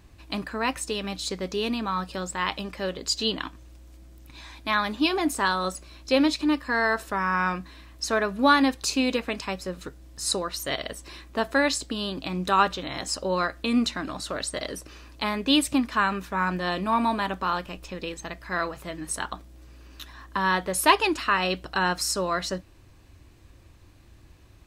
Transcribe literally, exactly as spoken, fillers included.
and corrects damage to the D N A molecules that encode its genome. Now, in human cells, damage can occur from sort of one of two different types of sources. The first being endogenous or internal sources, and these can come from the normal metabolic activities that occur within the cell. Uh, the second type of source of